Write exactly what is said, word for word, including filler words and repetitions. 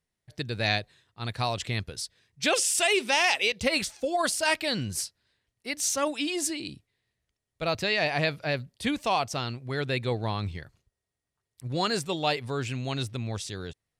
to that on a college campus. Just say that. It takes four seconds. It's so easy. But I'll tell you, I have I have two thoughts on where they go wrong here. One is the light version, one is the more serious.